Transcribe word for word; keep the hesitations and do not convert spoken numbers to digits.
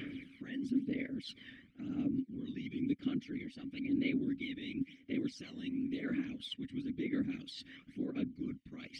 friends of theirs um, were leaving the country or something, and they were giving, they were selling their house, which was a bigger house, for a good price.